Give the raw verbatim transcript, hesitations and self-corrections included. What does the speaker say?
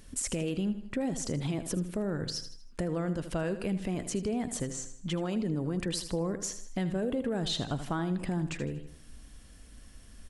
skating dressed in handsome furs. They learned the folk and fancy dances, joined in the winter sports, and voted Russia a fine country.